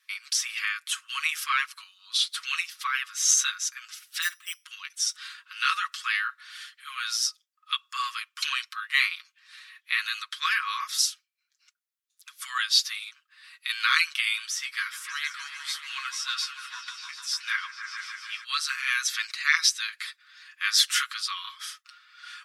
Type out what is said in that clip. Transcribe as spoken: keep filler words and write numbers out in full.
M C had twenty-five goals, twenty-five assists, and fifty points. Another player who is above a point per game. And in the playoffs for his team, in nine games, he got three goals, one assist, and four points. Now, he wasn't as fantastic as Cherchazov,